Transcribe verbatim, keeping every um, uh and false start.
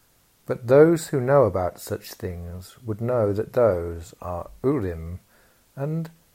But those who know about such things would know that those are Urim and